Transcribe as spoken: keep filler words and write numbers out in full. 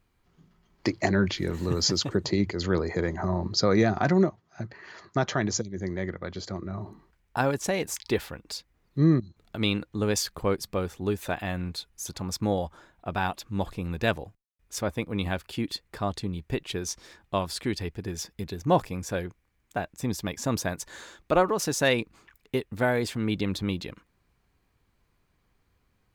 the energy of Lewis's critique is really hitting home. So yeah, I don't know. I'm not trying to say anything negative. I just don't know. I would say it's different. Mm. I mean, Lewis quotes both Luther and Sir Thomas More about mocking the devil. So I think when you have cute, cartoony pictures of Screwtape, it is it is mocking. So that seems to make some sense. But I would also say it varies from medium to medium.